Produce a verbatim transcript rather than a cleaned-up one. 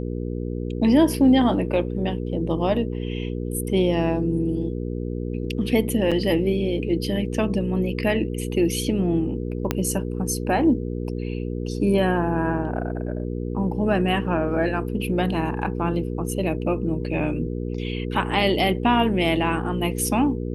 J'ai un souvenir en école primaire qui est drôle. C'est, hem, en fait, heu, j'avais le directeur de mon école, c'était aussi mon professeur principal qui a en gros, ma mère, heu, elle a un peu du mal à à parler français, la pauvre, donc hem, enfin, elle elle parle, mais elle a un accent.